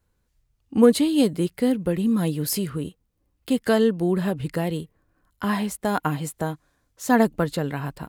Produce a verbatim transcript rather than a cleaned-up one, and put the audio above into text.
مجھے یہ دیکھ کر بڑی مایوسی ہوئی کہ کل بوڑھا بھکاری آہستہ آہستہ سڑک پر چل رہا تھا۔